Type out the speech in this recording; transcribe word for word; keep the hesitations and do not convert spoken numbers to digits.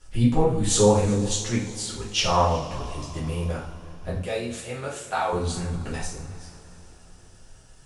People who saw him in the streets were charmed with his demeanor and gave him a thousand blessings.